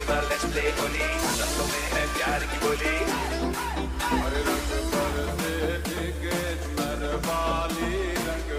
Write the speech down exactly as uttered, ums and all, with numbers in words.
Let's play Holi, शब्दों में है प्यार की बोली। रंग बरसे के नरवाली रंग